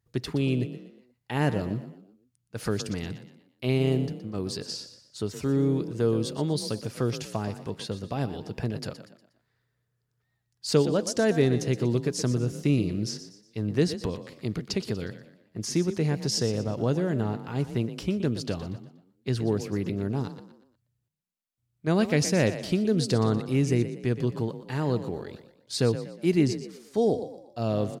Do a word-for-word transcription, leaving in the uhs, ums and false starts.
between Adam, the first man, and Moses. So through those, almost like the first five books of the Bible, the Pentateuch. So let's dive in and take a look at some of the themes in this book in particular and see what they have to say about whether or not I think Kingdom's Dawn is worth reading or not. Now, like I said, Kingdom's Dawn is a biblical allegory, so it is full of